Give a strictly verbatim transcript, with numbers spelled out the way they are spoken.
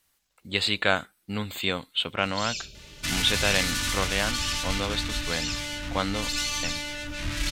Jessica Nunzio sopranoak Musetaren rolean ondo abestu zuen, Quando en